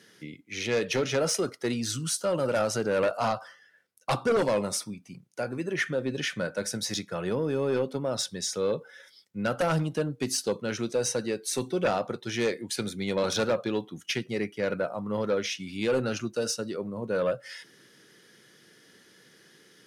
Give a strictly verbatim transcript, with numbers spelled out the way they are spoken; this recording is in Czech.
že George Russell, který zůstal na dráze déle a apeloval na svůj tým, tak vydržme, vydržme, tak jsem si říkal, jo, jo, jo, to má smysl, natáhni ten pit stop na žluté sadě, co to dá, protože, už jsem zmiňoval, řada pilotů, včetně Ricciarda a mnoho dalších, jeli na žluté sadě o mnoho déle.